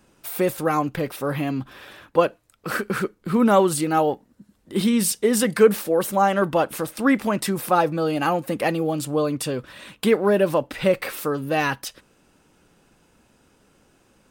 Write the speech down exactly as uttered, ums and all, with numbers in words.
fifth round pick for him. But who knows, you know, he's is a good fourth liner, but for three point two five million dollars, I don't think anyone's willing to get rid of a pick for that.